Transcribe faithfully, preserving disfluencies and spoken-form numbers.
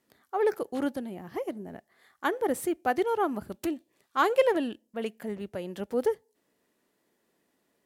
அவளுக்கு உறுதுணையாக இருந்தனர். அன்பரசி பதினோராம் வகுப்பில் ஆங்கில வழி கல்வி பயின்ற போது